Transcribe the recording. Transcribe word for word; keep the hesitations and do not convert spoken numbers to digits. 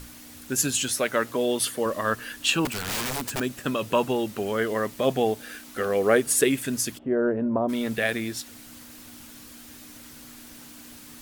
This is just like our goals for our children. We want to make them a bubble boy or a bubble girl, right? Safe and secure in mommy and daddy's